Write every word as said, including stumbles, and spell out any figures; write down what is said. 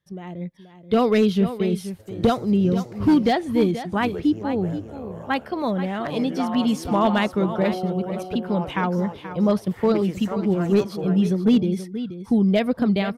matter. Don't raise your fist. Don't kneel. Who does this? Black people. Like, come on now. And it just be these small microaggressions with these people in power, and most importantly, people who are rich and these elitists who never come down